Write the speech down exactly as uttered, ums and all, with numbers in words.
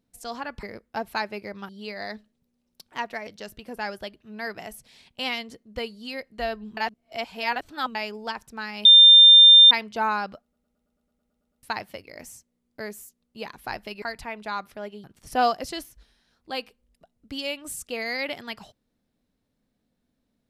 Still had a, a five-figure month year after I just because I was like nervous. And the year the I left my time job five figures or yeah five figure part-time job for like a month. So it's just like being scared and like